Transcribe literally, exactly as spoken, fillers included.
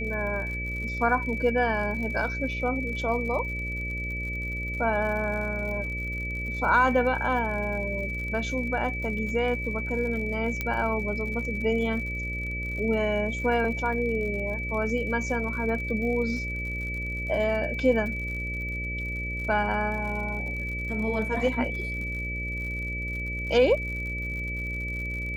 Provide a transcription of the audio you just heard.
الفرح وكده هيبقى اخر الشهر ان شاء الله. ف فقاعدة بقى بشوف بقى التجهيزات وبكلم الناس بقى وبظبط الدنيا، وشوية ويطلع لي خوازيق مثلا وحاجات تبوظ آه كده. ف طب هو الفرح دي حقيقة ايه